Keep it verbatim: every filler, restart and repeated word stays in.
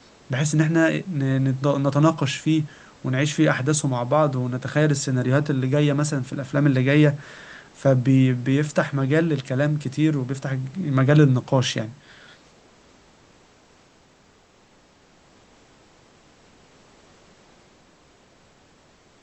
بحيث ان احنا ن- نت- نتناقش فيه ونعيش فيه احداثه مع بعض، ونتخيل السيناريوهات اللي جايه مثلا في الافلام اللي جايه. فبيفتح مجال للكلام كتير، وبيفتح مجال للنقاش يعني.